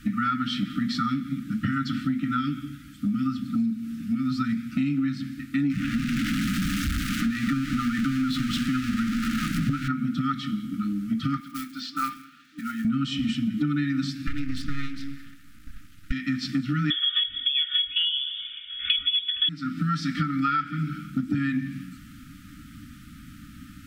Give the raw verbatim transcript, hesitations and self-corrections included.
They grab her, she freaks out. The parents are freaking out. The mother's, the mother's like angry as any. And they go, you know, they go in this whole spiel of like, what have we taught you? You know, we talked about this stuff. You know, you know she shouldn't be doing any of this, any of these things. It, it's, it's really. At first, they're kind of laughing, but then